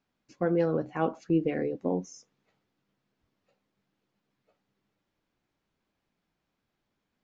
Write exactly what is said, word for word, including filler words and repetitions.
formula without free variables.